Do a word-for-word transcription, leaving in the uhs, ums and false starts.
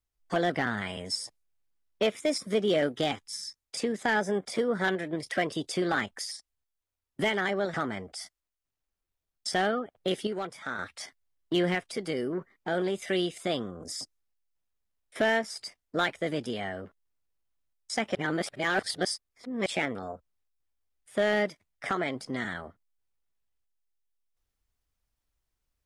Hello guys. If this video gets two thousand two hundred twenty-two likes, then I will comment. So, if you want heart, you have to do only three things. First, like the video. Second, subscribe to the channel. Third, comment now.